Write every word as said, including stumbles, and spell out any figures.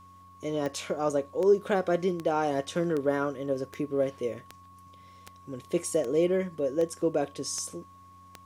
And I, tur I was like, holy crap, I didn't die. And I turned around and there was a creeper right there. I'm going to fix that later, but let's go back to sleep.